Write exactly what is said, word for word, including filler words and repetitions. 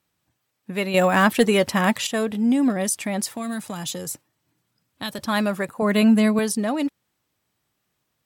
Video after the attack showed numerous transformer flashes. At the time of recording, there was no information